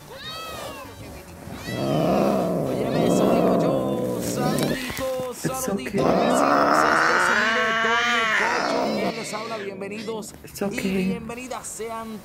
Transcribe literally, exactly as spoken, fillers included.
Pojďme, Sonico Joe, saluditos, saluditos. Okay. Bienvenidos okay. y bienvenidas sean